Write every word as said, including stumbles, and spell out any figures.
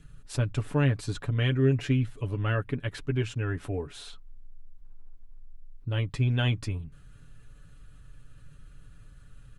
sent to France as Commander-in-Chief of American Expeditionary Force. nineteen nineteen.